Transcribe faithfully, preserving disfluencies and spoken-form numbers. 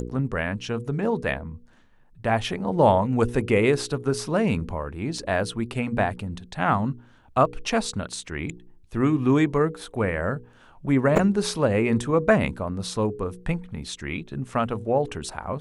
Brooklyn branch of the mill dam, dashing along with the gayest of the sleighing parties as we came back into town, up Chestnut Street, through Louisburg Square. We ran the sleigh into a bank on the slope of Pinckney Street in front of Walter's house.